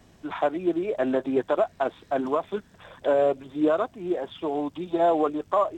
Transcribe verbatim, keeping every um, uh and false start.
الحريري الذي يترأس الوفد بزيارته السعودية ولقاء